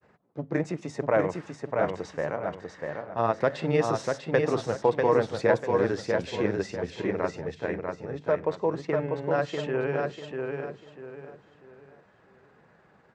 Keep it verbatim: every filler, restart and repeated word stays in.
по принцип ти се прави в нашата сфера. Нашата сфера. А, това, че ние с а, Петро сме по-скоро ентусиасти да си ширим, да си разширим разни неща. Това е по-скоро си е наш